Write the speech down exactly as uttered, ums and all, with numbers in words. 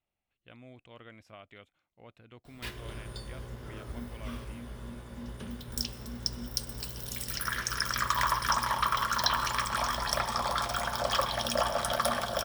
ja muut organisaatiot ovat dokumentoineet jatkuvia pakolaisia.